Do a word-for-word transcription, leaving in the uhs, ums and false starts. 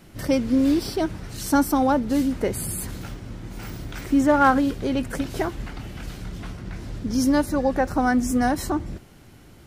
Trait de nuit, cinq cents watts de vitesse. Cuiseur à riz électrique, dix-neuf euros quatre-vingt-dix-neuf.